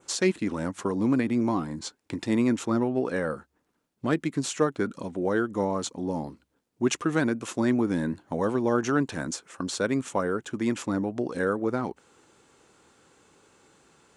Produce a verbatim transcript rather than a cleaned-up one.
Safety lamp for illuminating mines containing inflammable air might be constructed of wire gauze alone, which prevented the flame within, however large or intense, from setting fire to the inflammable air without.